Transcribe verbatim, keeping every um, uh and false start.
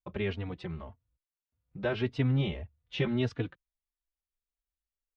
по-прежнему темно. Даже темнее, чем несколько